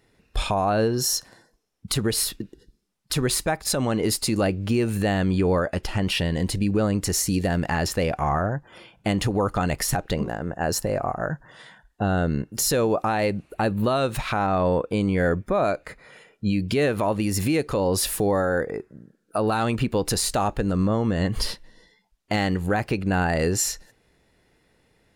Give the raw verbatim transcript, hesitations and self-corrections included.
pause to res- to respect someone is to like give them your attention and to be willing to see them as they are and to work on accepting them as they are. Um, so I I love how in your book you give all these vehicles for allowing people to stop in the moment and recognize